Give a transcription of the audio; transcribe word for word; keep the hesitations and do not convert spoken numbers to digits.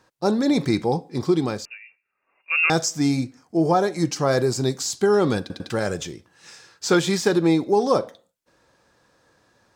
on many people, including myself. That's the, well, why don't you try it as an experiment strategy? So she said to me, well, look,